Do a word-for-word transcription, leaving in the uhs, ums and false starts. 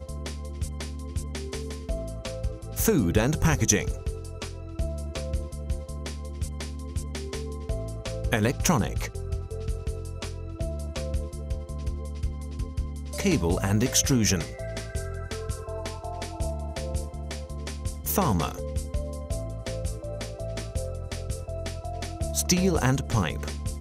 Food and packaging. Electronic. Cable and extrusion. Pharma. Steel and pipe.